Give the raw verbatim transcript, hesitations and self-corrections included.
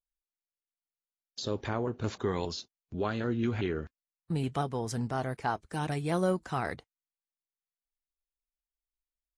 So Powerpuff Girls, why are you here? Me Bubbles and Buttercup got a yellow card.